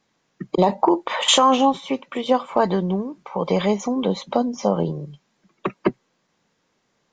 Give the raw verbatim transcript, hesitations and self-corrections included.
La coupe change ensuite plusieurs fois de nom pour des raisons de sponsoring.